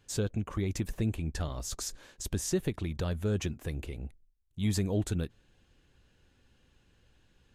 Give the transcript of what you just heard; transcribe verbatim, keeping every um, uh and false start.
certain creative thinking tasks, specifically divergent thinking, using alternate